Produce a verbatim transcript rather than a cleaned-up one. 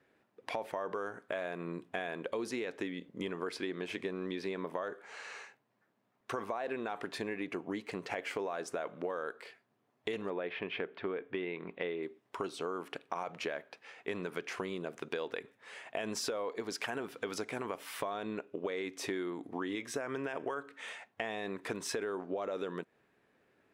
Paul Farber and, and Ozzie at the University of Michigan Museum of Art provided an opportunity to recontextualize that work in relationship to it being a preserved object in the vitrine of the building. And so it was kind of, it was a kind of a fun way to re-examine that work and consider what other